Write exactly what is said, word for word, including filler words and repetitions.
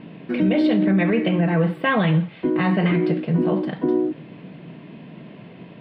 commission from everything that I was selling as an active consultant.